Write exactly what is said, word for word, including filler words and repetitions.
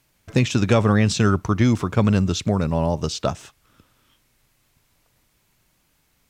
Thanks to the governor and Senator Perdue for coming in this morning on all this stuff.